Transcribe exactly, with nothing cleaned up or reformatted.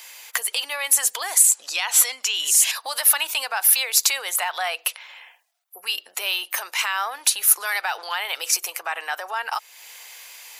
Because ignorance is bliss. Yes, indeed. Well, the funny thing about fears, too, is that, like, we they compound. You learn about one, and it makes you think about another one.